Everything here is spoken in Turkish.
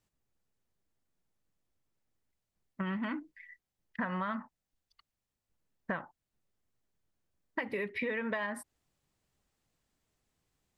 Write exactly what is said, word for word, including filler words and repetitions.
Hı hı. Tamam. Tamam. Hadi öpüyorum ben.